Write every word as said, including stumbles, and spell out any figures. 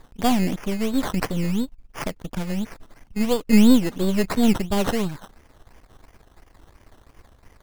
Then, if you will listen to me, said Vitellius, you will immediately return to Bajor.